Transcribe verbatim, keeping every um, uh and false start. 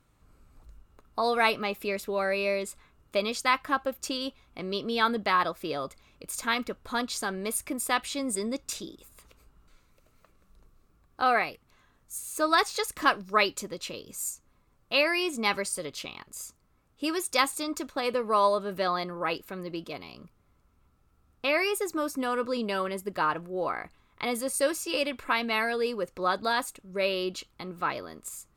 All right, my fierce warriors, finish that cup of tea and meet me on the battlefield. It's time to punch some misconceptions in the teeth. All right, so let's just cut right to the chase. Ares never stood a chance. He was destined to play the role of a villain right from the beginning. Ares is most notably known as the god of war, and is associated primarily with bloodlust, rage, and violence.